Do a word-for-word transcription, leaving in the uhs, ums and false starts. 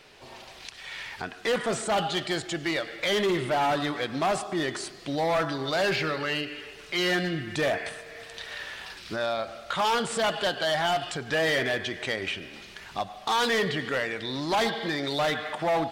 And if a subject is to be of any value, it must be explored leisurely, in depth. The concept that they have today in education of unintegrated, lightning-like quotes